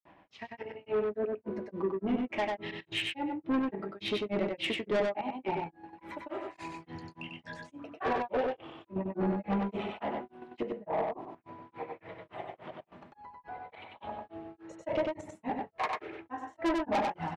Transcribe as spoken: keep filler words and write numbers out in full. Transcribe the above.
Saya gunakan shampoo dan conditioner sudah ada. Saya rasa masalah